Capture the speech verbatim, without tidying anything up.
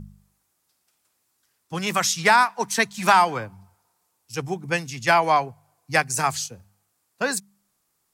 Ponieważ ja oczekiwałem, że Bóg będzie działał jak zawsze. To jest